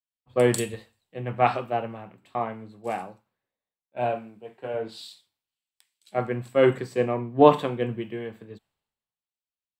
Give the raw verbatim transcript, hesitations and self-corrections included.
uploaded in about that amount of time as well, um, because I've been focusing on what I'm going to be doing for this